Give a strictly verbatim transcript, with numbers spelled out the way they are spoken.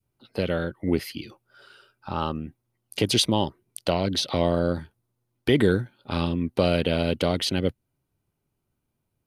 that are with you. Um, kids are small. Dogs are bigger, um, but uh, dogs can have a